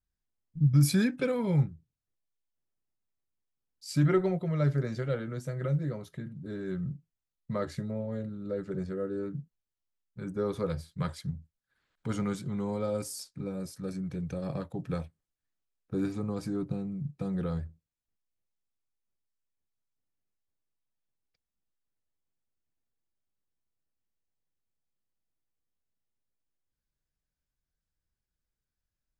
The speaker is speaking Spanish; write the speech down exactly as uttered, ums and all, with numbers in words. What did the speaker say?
Pues sí, pero sí, pero como, como la diferencia horaria no es tan grande, digamos que eh, máximo el- la diferencia horaria es de dos horas, máximo. Pues uno, es- uno las, las, las intenta acoplar. Entonces eso no ha sido tan, tan grave.